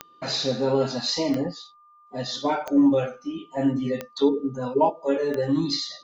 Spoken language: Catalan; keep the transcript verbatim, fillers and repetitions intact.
A causa de les escenes, es va convertir en director de l'Òpera de Niça.